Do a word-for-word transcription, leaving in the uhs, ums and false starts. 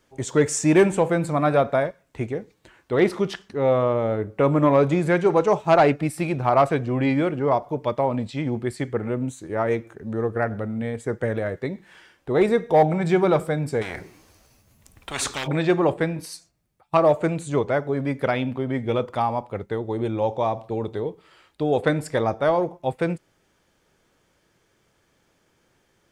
इसको एक serious offence माना जाता है, ठीक है। तो गाइस कुछ टर्मिनोलॉजीज है जो बच्चों हर आईपीसी की धारा से जुड़ी हुई और जो आपको पता होनी चाहिए यूपीएससी प्रीलिम्स या एक ब्यूरोक्रेट बनने से पहले, आई थिंक। तो गाइस एक कॉग्निजेबल ऑफेंस है ये। तो इस कॉग्निजेबल ऑफेंस, हर ऑफेंस जो होता है, कोई भी क्राइम, कोई भी गलत काम आप करते हो, कोई भी लॉ को आप तोड़ते हो, तो ऑफेंस कहलाता है। और ऑफेंस